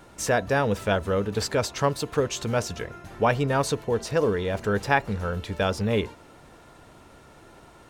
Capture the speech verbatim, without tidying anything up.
sat down with Favreau to discuss Trump's approach to messaging, why he now supports Hillary after attacking her in two thousand eight.